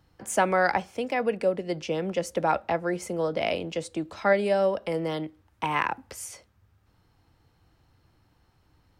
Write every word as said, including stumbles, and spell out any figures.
Summer, I think I would go to the gym just about every single day and just do cardio and then abs.